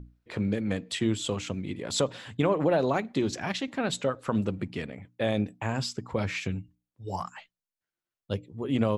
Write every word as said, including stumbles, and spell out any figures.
commitment to social media. So, you know what, what I like to do is actually kind of start from the beginning and ask the question, why? Like, you know,